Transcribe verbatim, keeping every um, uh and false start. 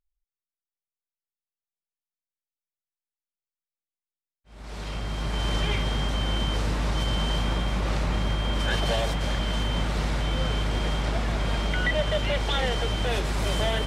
Fire from space,